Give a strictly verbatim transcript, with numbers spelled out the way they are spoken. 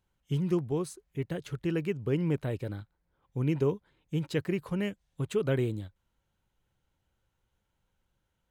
ᱤᱧ ᱫᱚ ᱵᱚᱥ ᱮᱴᱟᱜ ᱪᱷᱩᱴᱤ ᱞᱟᱹᱜᱤᱫ ᱵᱟᱹᱧ ᱢᱮᱛᱟᱭ ᱠᱟᱱᱟ ᱾ ᱩᱱᱤ ᱫᱚ ᱤᱧ ᱪᱟᱹᱠᱨᱤ ᱠᱷᱚᱱᱮ ᱚᱪᱚᱜ ᱫᱟᱲᱮᱭᱟᱹᱧᱟ ᱾